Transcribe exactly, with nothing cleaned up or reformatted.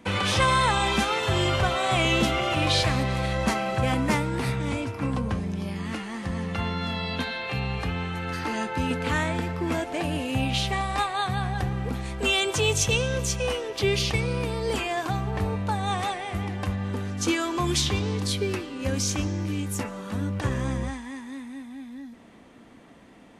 轻轻只是留白，旧梦逝去，有新雨作伴。